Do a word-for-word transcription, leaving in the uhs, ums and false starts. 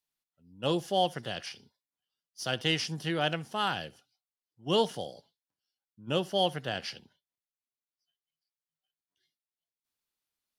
no fall protection. Citation to item five, willful, no fall protection.